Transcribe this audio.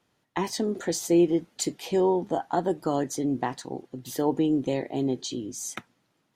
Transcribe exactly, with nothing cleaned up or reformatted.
Atum proceeded to kill the other gods in battle, absorbing their energies.